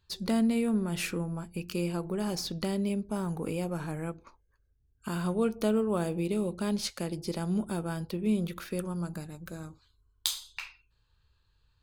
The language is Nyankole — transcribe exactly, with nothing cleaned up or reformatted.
Sudan ey'omu mashuuma ekehagura aha Sudan empango ey'abaharabu ahabwa orutaro orwabiireho kandi kikarugiramu abantu baingi kufeerwa amagara gaabo.